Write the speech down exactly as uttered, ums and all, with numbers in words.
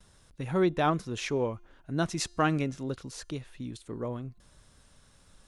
They hurried down to the shore, and Natty sprang into the little skiff he used for rowing.